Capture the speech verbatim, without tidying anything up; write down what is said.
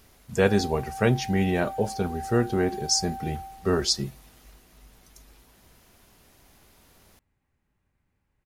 That is why the French media often refer to it as simply Bercy.